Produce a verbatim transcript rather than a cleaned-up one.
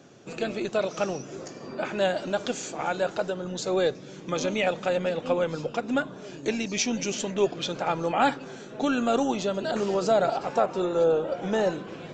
كان في إطار القانون، احنا نقف على قدم المساواة مع جميع القوائم المقدمة اللي باش ينتجوا الصندوق باش نتعاملوا معاه. كل ما روج من أن الوزارة أعطت المال